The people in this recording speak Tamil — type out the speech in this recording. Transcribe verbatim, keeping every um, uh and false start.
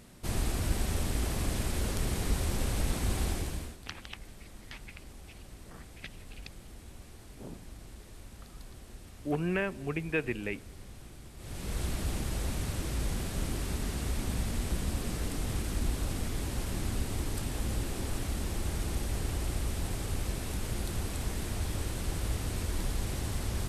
உண்ண முடிந்ததில்லை.